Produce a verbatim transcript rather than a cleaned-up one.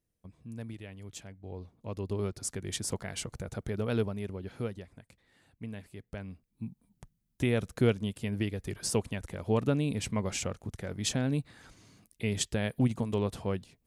nem irányultságból adódó öltözködési szokások. Tehát ha például elő van írva, hogy a hölgyeknek mindenképpen térd környékén véget érő szoknyát kell hordani, és magas sarkút kell viselni, és te úgy gondolod, hogy